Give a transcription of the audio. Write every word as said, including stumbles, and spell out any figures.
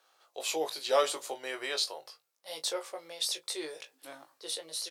Of zorgt het juist ook voor meer weerstand? Nee, het zorgt voor meer structuur. Ja. Dus en de